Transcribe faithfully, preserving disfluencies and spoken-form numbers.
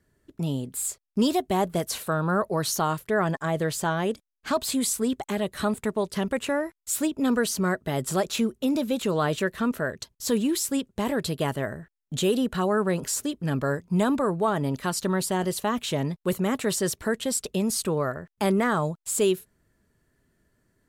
Needs. Need a bed that's firmer or softer on either side? Helps you sleep at a comfortable temperature? Sleep Number Smart Beds let you individualize your comfort, so you sleep better together. J D Power ranks Sleep Number number one in customer satisfaction with mattresses purchased in-store. And now, save